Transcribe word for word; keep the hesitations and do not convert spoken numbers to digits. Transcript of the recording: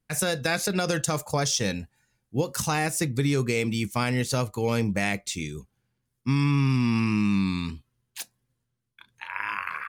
That's a that's another tough question. What classic video game do you find yourself going back to? Hmm.